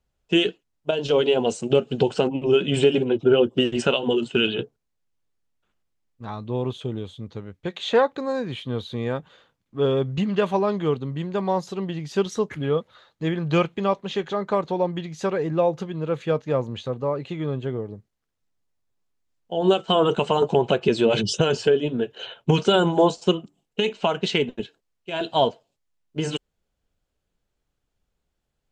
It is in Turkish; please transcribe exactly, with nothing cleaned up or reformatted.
Ki bence oynayamazsın. dört bin doksanlı yüz elli bin liralık bilgisayar almadığın sürece. Ya doğru söylüyorsun tabii. Peki şey hakkında ne düşünüyorsun ya? Ee, BİM'de falan gördüm. BİM'de Monster'ın bilgisayarı satılıyor. Ne bileyim dört bin altmış ekran kartı olan bilgisayara elli altı bin lira fiyat yazmışlar. Daha iki gün önce gördüm. Onlar tamamen kafadan kontak yazıyorlar. Sana söyleyeyim mi? Muhtemelen Monster tek farkı şeydir. Gel al. Biz